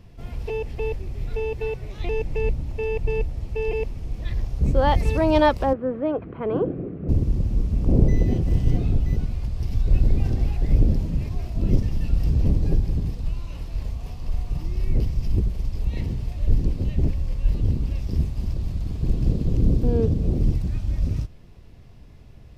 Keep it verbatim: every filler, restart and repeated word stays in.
So that's bringing up as a zinc penny.